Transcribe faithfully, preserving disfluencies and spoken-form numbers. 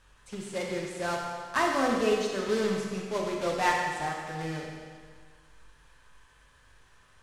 He said to himself, I will engage the rooms before we go back this afternoon.